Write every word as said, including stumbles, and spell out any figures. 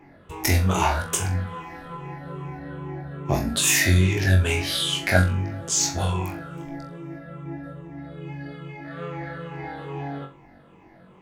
dem Atem und fühle mich ganz wohl.